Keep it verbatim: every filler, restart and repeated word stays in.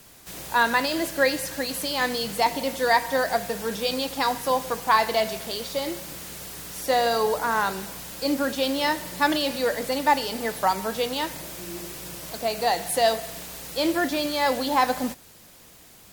Uh, my name is Grace Creasy. I'm the Executive Director of the Virginia Council for Private Education. So um, in Virginia, how many of you are, is anybody in here from Virginia? Okay, good. So in Virginia, we have a